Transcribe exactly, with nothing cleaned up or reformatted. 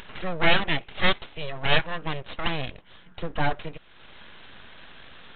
throughout a taxi rather than train to go to the